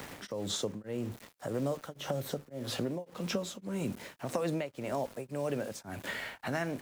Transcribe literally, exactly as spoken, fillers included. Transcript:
control submarine. A remote control submarine. It's a remote control submarine. And I thought he was making it up. I ignored him at the time. And then